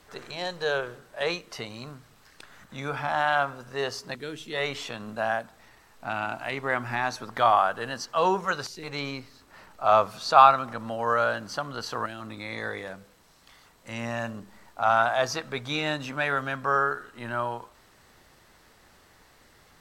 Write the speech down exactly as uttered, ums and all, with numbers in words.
At the end of eighteen, you have this negotiation that uh, Abraham has with God, and it's over the cities of Sodom and Gomorrah and some of the surrounding area. And uh, as it begins, you may remember, you know,